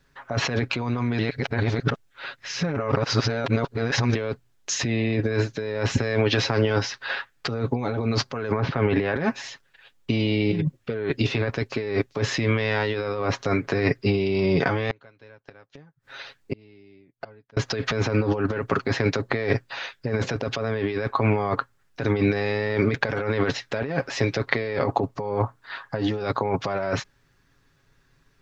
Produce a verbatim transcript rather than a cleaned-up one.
hacer que uno me diga que traje efecto. Cero ahorros, o sea, no puedes. Yo sí, desde hace muchos años tuve como algunos problemas familiares y, Mm. pero, y fíjate que pues sí me ha ayudado bastante y a mí me encanta ir a terapia y ahorita estoy pensando volver porque siento que en esta etapa de mi vida como terminé mi carrera universitaria, siento que ocupo ayuda como para